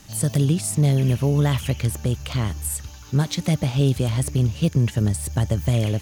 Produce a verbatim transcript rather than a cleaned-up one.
are the least known of all Africa's big cats. Much of their behaviour has been hidden from us by the veil of